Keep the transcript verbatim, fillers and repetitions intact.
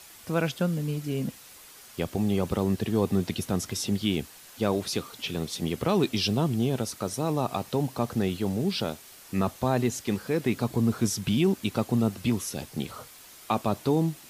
новорожденными идеями. Я помню, я брал интервью одной дагестанской семьи. Я у всех членов семьи брал, и жена мне рассказала о том, как на ее мужа напали скинхеды, и как он их избил, и как он отбился от них. А потом